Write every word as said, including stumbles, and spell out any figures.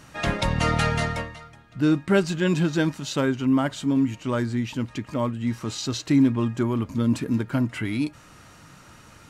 The President has emphasised on maximum utilisation of technology for sustainable development in the country.